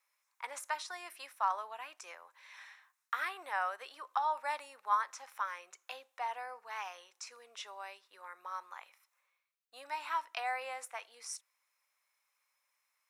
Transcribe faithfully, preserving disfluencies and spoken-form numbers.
And especially if you follow what I do, I know that you already want to find a better way to enjoy your mom life. You may have areas that you st-